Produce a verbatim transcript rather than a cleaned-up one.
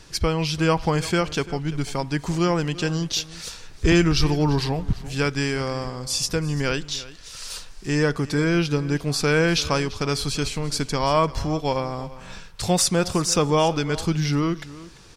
expérience J D R point F R qui a pour but de faire découvrir les mécaniques et le jeu de rôle aux gens via des euh, systèmes numériques. Et à côté, je donne des conseils, je travaille auprès d'associations, et cetera pour euh, transmettre le savoir des maîtres du jeu